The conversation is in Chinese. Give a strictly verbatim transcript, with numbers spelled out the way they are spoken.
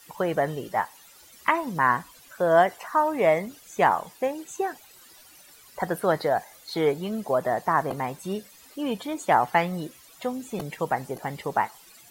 绘本里的艾玛和超人小飞象，它的作者是英国的大卫麦基，预知晓翻译，中信出版集团出版。